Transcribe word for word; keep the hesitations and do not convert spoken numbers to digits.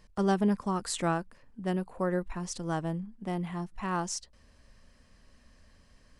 Eleven o'clock struck, then a quarter past eleven, then half past.